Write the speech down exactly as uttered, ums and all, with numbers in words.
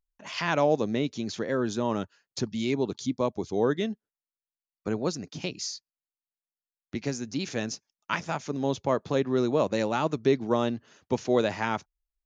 had all the makings for Arizona to be able to keep up with Oregon, but it wasn't the case because the defense, I thought for the most part, played really well. They allowed the big run before the half.